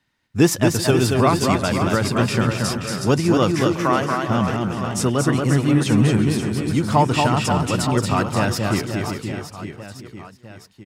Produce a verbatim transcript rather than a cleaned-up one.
This episode is brought to you by Progressive Insurance. Whether you love true crime, comedy, celebrity interviews, or news, you call the shots on what's in your podcast queue.